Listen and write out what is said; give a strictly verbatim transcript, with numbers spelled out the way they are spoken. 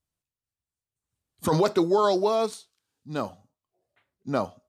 from what the world was? No, no.